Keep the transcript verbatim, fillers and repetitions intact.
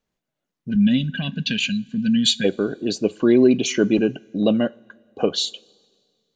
The main competition for the newspaper is the freely distributed Limerick Post.